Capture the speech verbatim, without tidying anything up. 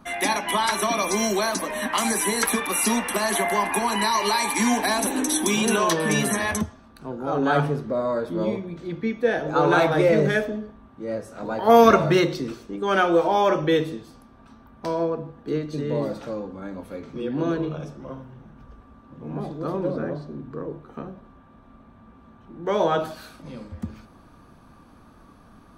That applies all to whoever. I'm just here to pursue pleasure, but I'm going out like you ever. Sweet Lord, please have me. I don't like his bars, bro. You, you peep that? I like, like yes. you have Yes, I like all the bars. bitches. He going out with all the bitches. All the bitches. His bars cold, but I ain't gonna fake it. Your money. Nice, bro. My thumb is actually broke, huh? Bro, I. Yeah, man.